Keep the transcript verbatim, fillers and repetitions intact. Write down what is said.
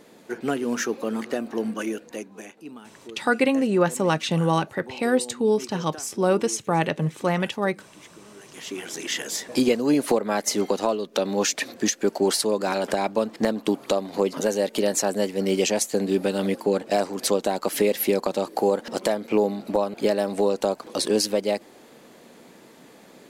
Targeting the U S election while it prepares tools to help slow the spread of inflammatory. Igen, új információkat hallottam most Püspök úr szolgálatában. Nem tudtam, hogy az ezerkilencszáznegyvennégyes esztendőben, amikor elhurcolták a férfiakat, akkor a templomban jelen voltak az özvegyek.